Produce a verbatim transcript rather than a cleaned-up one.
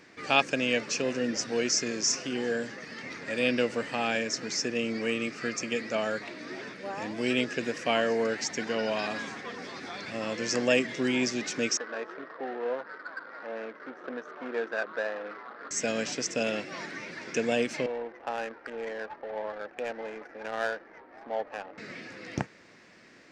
Cacophony of children's voices here at Andover High as we're sitting waiting for it to get dark and waiting for the fireworks to go off. Uh, there's a light breeze which makes it nice and cool and keeps the mosquitoes at bay. So it's just a delightful time here for families in our small town.